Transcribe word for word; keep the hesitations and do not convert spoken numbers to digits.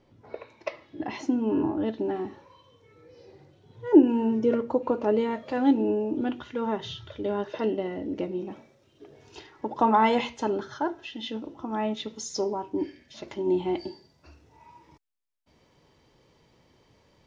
احسن غير نديروا الكوكوط عليها هكا، غير ما نقفلوهاش، نخليوها بحال الجميله. وبقاو معايا حتى الاخر باش نشوف، بقاو معايا نشوف الصور الشكل النهائي.